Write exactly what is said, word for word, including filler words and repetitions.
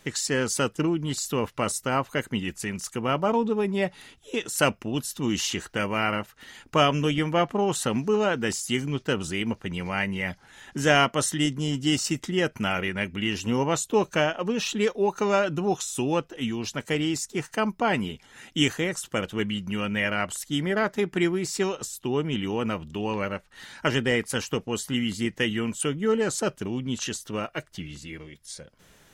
сотрудничество в поставках медицинского оборудования и сопутствующих товаров. По многим вопросам было достигнуто взаимопонимание. За последние десять лет на рынок Ближнего Востока вышли около двухсот южнокорейских компаний. Их экспорт в Объединенные Арабские Эмираты превысил сто миллионов долларов. Ожидается, что после визита Юн Сок-гёля сотрудничество активизируется.